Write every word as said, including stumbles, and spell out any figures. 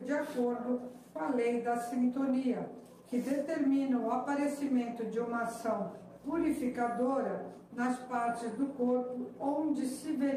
de acordo com a lei da sintonia, que determina o aparecimento de uma ação purificadora nas partes do corpo onde se verifica